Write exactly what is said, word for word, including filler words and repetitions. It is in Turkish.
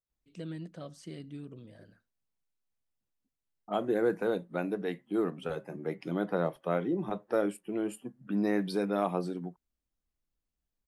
Beklemeni tavsiye ediyorum yani. Abi evet evet ben de bekliyorum zaten. Bekleme taraftarıyım. Hatta üstüne üstlük bir nebze daha hazır bu